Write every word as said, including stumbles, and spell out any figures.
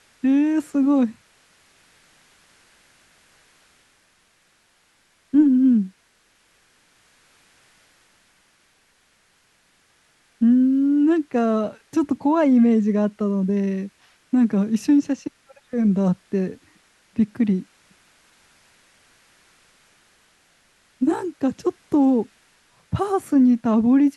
えー、すごい。うんうん。うーん、なんか、ちょっと怖いイメージがあったので、なんか一緒に写真撮れるんだって、びっくり。なんかちょっと、パースにいたアボリジ